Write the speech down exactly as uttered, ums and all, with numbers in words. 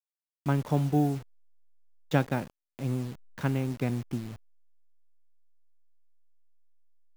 Mankombu Jagat and Kaneganti.